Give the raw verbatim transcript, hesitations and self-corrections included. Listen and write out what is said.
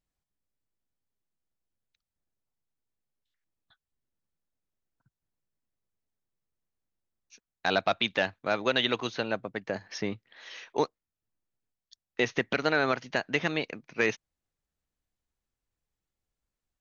A la papita. Ah, bueno, yo lo que uso en la papita, sí. U- este, perdóname, Martita, déjame